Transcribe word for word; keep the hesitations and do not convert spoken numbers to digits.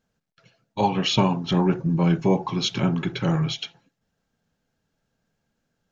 All her songs are written by vocalist and guitarist.